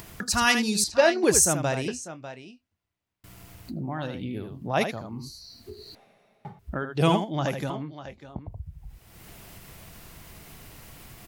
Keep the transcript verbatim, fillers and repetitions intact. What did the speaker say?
time you spend with somebody, the more that you like them or don't like them.